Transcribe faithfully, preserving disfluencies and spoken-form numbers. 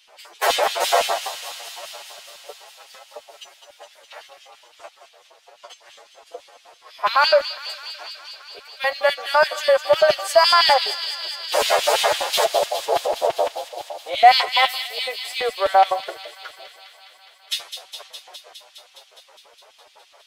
Halt! Ich bin der deutsche Polizei! Yeah, F you too, bro.